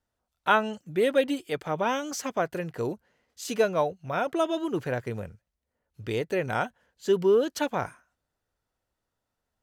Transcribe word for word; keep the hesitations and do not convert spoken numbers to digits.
आं बेबायदि एफाबां साफा ट्रेनखौ सिगाङाव माब्लाबाबो नुफेराखैमोन! बे ट्रेनआ जोबोद साफा!